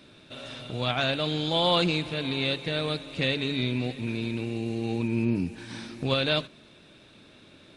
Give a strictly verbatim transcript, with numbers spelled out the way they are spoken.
وعلى الله فليتوكل المؤمنون. ولقد